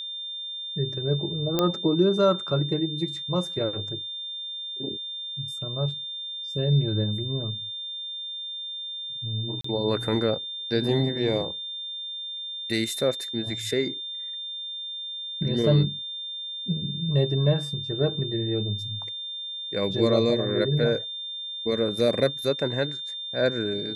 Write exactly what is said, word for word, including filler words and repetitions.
Yetenek onlar artık oluyorsa artık kaliteli müzik çıkmaz ki artık. İnsanlar sevmiyor yani bilmiyorum. Hmm. Vallahi kanka dediğim gibi ya değişti artık müzik şey Ya bilmiyorum. sen ne dinlersin ki? Rap mi dinliyordun sen? Ya bu Ceza aralar falan dedin rap'e ya. bu arada rap zaten her her